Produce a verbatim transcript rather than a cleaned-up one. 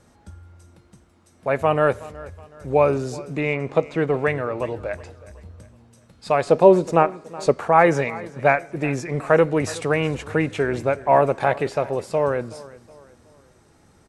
Life on Earth was being put through the ringer a little bit. So I suppose it's not surprising that these incredibly strange creatures that are the Pachycephalosaurids